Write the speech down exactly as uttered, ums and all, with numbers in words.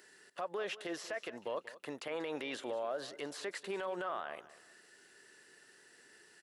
published his second book containing these laws in sixteen oh nine.